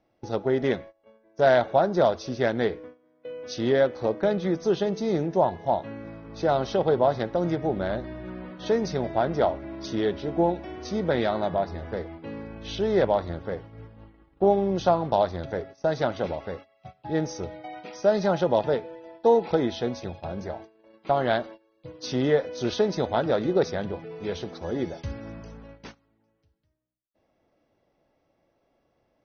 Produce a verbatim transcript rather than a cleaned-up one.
政策规定，在缓缴期限内，企业可根据自身经营状况，向社会保险登记部门申请缓缴企业职工基本养老保险费、失业保险费、工伤保险费三项社保费。因此，三项社保费都可以申请缓缴。当然，企业只申请缓缴一个险种也是可以的。